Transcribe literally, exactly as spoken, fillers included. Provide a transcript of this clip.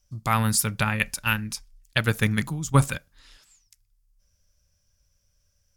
balance their diet and everything that goes with it.